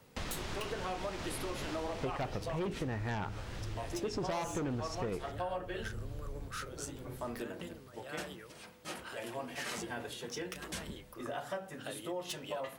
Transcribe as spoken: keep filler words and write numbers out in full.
Total harmonic distortion لو رفعت. Take up a page and a half. This is often a mistake. الباور بيل فاندمنتال اوكي يعني هون نحط هذا الشكل. إذا أخذت الديستورشن باور